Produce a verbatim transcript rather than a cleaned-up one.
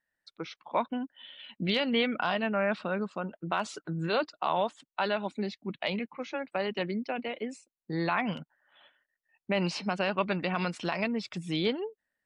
besprochen. Wir nehmen eine neue Folge von Was wird auf? Alle hoffentlich gut eingekuschelt, weil der Winter, der ist lang. Mensch, Marcel, Robin, wir haben uns lange nicht gesehen.